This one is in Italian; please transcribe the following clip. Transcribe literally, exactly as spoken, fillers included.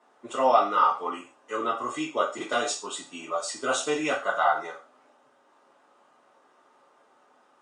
Entrò a Napoli e una proficua attività espositiva si trasferì a Catania.